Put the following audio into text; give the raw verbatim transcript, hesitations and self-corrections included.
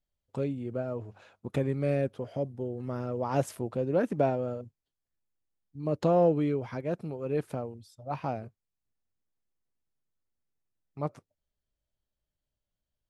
قي بقى و- وكلمات وحب ومع وعزف وكده. دلوقتي بقى مطاوي وحاجات مقرفة والصراحة. مط...